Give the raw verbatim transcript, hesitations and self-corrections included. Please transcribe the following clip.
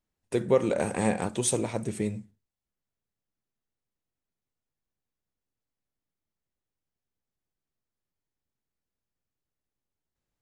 تكبر ل- ه- هتوصل لحد فين؟